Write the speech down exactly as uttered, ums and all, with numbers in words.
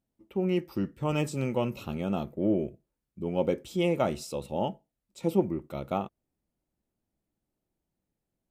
소통이 불편해지는 건 당연하고 농업에 피해가 있어서 채소 물가가